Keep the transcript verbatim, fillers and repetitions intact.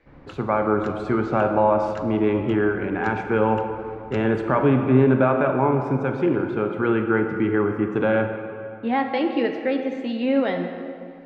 Survivors of suicide loss meeting here in Asheville, and it's probably been about that long since I've seen her, so it's really great to be here with you today. Yeah, thank you. It's great to see you, and